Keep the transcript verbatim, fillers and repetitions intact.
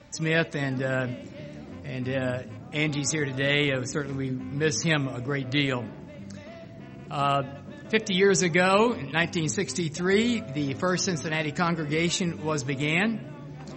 Smith, and uh, and uh, Angie's here today. Uh, certainly we miss him a great deal. Uh, fifty years ago, in nineteen sixty-three, the First Cincinnati congregation was began.